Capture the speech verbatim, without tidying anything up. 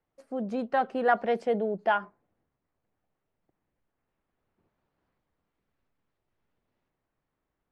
Sfuggito a chi l'ha preceduta.